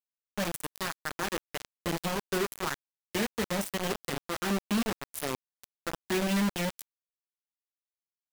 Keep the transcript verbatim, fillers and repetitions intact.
destination for unbeatable for premium